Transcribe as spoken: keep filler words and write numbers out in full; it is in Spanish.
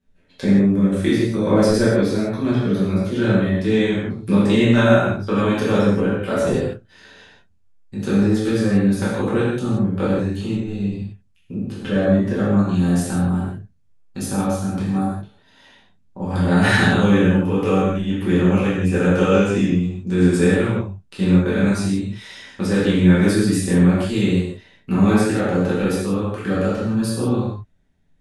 tener un buen físico. A veces se acuestan con las personas que realmente no tienen nada, solamente lo hacen por el placer. Entonces, pues ahí no está correcto. Me parece que realmente la humanidad está mal, está bastante mal. Ojalá hubiera un botón y pudiéramos reiniciar a todos y desde cero, que no fueran así, o sea, eliminar de su sistema que no es que la plata lo es todo, porque la plata no es todo.